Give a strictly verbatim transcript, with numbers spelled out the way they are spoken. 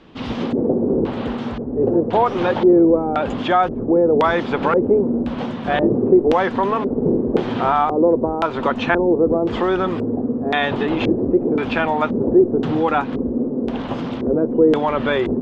It's important that you uh, judge where the waves are breaking and keep away from them. Uh, a lot of bars have got channels that run through them, and you should stick to the channel that's the deepest water, and that's where you want to be.